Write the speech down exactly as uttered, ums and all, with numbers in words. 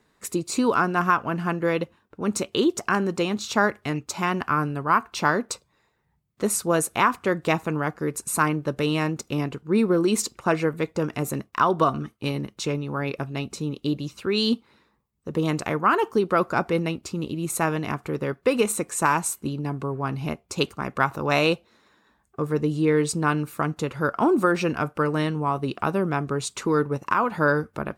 sixty-two on the Hot one hundred, went to eight on the dance chart and ten on the rock chart. This was after Geffen Records signed the band and re-released Pleasure Victim as an album in January of nineteen eighty-three. The band ironically broke up in nineteen eighty-seven after their biggest success, the number one hit Take My Breath Away. Over the years, Nunn fronted her own version of Berlin while the other members toured without her, but